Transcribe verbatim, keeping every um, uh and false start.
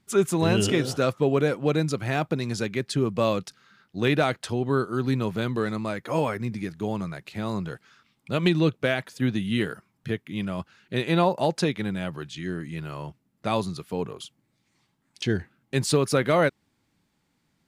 it's, it's the landscape Ugh. stuff. But what what ends up happening is I get to about late October, early November, and I'm like, oh, I need to get going on that calendar. Let me look back through the year, pick, you know, and, and I'll I'll take in an average year, you know, thousands of photos. Sure. And so it's like, all right,